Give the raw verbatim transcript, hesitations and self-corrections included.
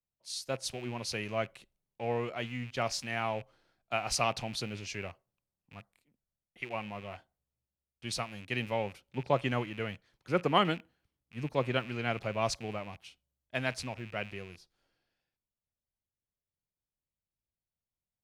That's what we want to see. Like, or are you just now uh, Asar Thompson as a shooter? Like, hit one, my guy. Do something. Get involved. Look like you know what you're doing. Because at the moment, you look like you don't really know how to play basketball that much. And that's not who Brad Beal is.